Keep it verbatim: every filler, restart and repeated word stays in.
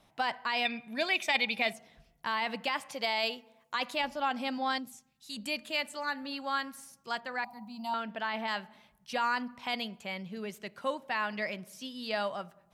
But I am really excited because I have a guest today. I canceled on him once. He did cancel on me once. Let the record be known. But I have John Pennington, who is the co-founder and C E O of